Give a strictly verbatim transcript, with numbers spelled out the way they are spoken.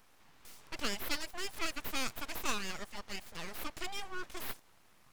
Okay, so we've moved over to, to this area of your booth now, so can you walk us